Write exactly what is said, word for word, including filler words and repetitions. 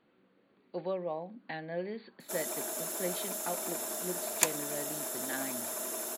Overall, analysts said the inflation outlook looks generally benign.